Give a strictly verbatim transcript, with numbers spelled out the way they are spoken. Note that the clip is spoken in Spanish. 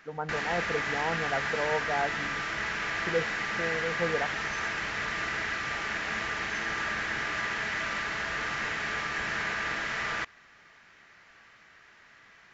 lo mandó a una depresión y a las drogas y, y les, les, les jodiera.